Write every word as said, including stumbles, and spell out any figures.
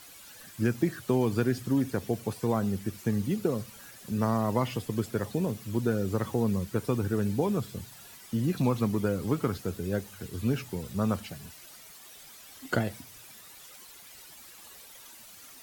Для тих, хто зареєструється по посиланню під цим відео, на ваш особистий рахунок буде зараховано п'ятсот гривень бонусу, і їх можна буде використати як знижку на навчання. Кайф.